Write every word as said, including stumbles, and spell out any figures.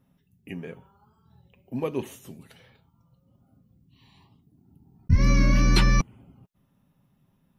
e mel. Uma doçura.